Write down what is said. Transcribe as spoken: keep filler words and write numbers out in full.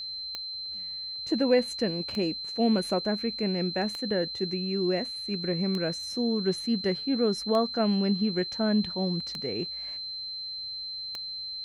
To the Western Cape, former South African ambassador to the U S, Ebrahim Rasool, received a hero's welcome when he returned home today.